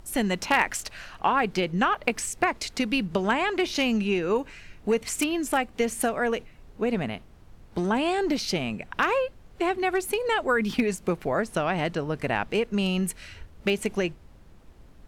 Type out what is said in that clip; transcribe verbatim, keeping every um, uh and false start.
In the text, I did not expect to be blandishing you with scenes like this so early. Wait a minute. Blandishing. I have never seen that word used before, so I had to look it up. It means basically